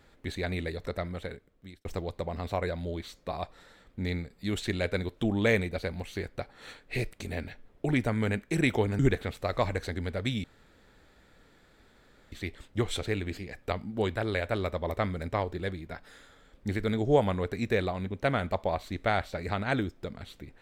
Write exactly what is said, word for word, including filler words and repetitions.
niille, jotka tämmöisen viisitoista vuotta vanhan sarjan muistaa, niin just silleen, että niinku tulee niitä semmosia, että hetkinen, oli tämmöinen erikoinen yhdeksänsataakahdeksankymmentäviisi, jossa selvisi, että voi tällä ja tällä tavalla tämmöinen tauti levitä. Niin sitten on niinku huomannut, että itsellä on niinku tämän tapaisia päässä ihan älyttömästi.